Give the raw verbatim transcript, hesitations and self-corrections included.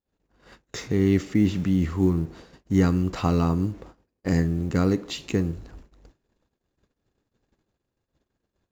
Crayfish Beehoon Yam Talam and Garlic Chicken